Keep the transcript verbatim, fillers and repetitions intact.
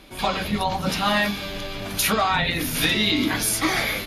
Fun of you all the time? Try Z.